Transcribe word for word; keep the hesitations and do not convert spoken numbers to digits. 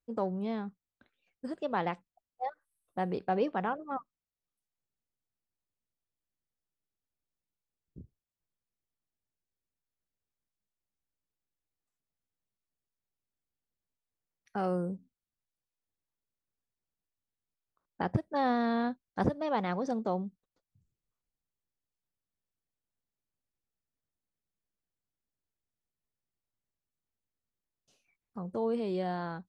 Tùng nha. Tôi thích cái bài Lạc Quên á. bà bị bà biết bài đó đúng không? Ừ. bà thích ờ, bà thích mấy bài nào của Sơn Tùng? Còn tôi thì ờ,